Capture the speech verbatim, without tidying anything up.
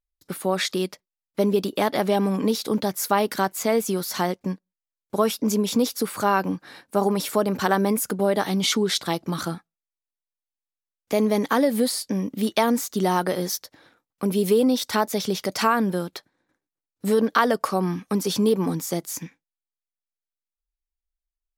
bevorsteht, wenn wir die Erderwärmung nicht unter zwei Grad Celsius halten, bräuchten Sie mich nicht zu fragen, warum ich vor dem Parlamentsgebäude einen Schulstreik mache. Denn wenn alle wüssten, wie ernst die Lage ist und wie wenig tatsächlich getan wird, würden alle kommen und sich neben uns setzen.